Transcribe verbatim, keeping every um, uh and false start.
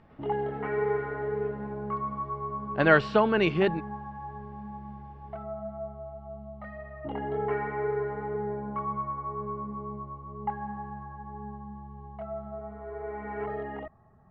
And there are so many hidden